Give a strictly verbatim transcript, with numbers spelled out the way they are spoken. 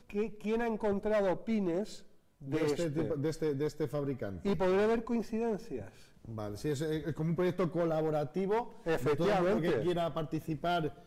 ¿quién ha encontrado pines de, de, este, este? Tipo, de, este, de este fabricante? Y podría haber coincidencias. Vale, sí, es, es como un proyecto colaborativo. Efectivamente. De todo el que quiera participar